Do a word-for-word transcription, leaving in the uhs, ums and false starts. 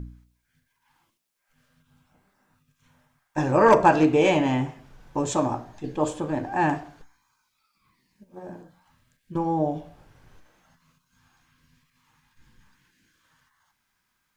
Allora lo parli bene, o insomma, piuttosto bene. Eh, eh, no.